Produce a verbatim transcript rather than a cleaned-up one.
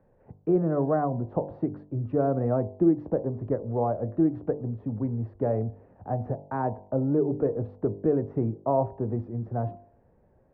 in and around the top six in Germany. I do expect them to get right. I do expect them to win this game and to add a little bit of stability after this international.